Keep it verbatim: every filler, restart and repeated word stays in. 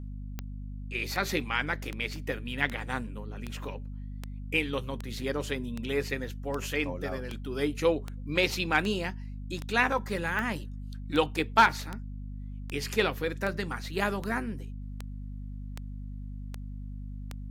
esa semana que Messi termina ganando la Leagues Cup, en los noticieros en inglés, en Sports Center, en el Today Show, Messi manía, y claro que la hay. Lo que pasa es que la oferta es demasiado grande.